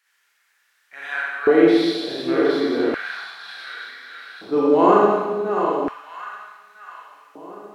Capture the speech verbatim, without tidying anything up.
and have grace and mercy there. The one, no.